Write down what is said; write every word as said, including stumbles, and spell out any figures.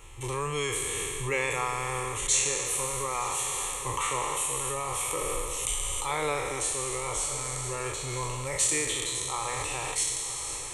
Blur me, red eye, chip photograph, or crop photograph, but I like this photograph, and I'm ready to move on to the next stage, which is adding text.